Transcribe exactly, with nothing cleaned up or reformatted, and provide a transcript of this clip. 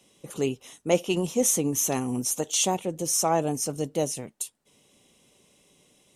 making hissing sounds that shattered the silence of the desert.